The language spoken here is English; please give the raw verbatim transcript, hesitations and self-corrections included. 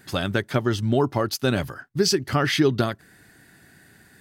plan that covers more parts than ever. Visit CarShield dot com.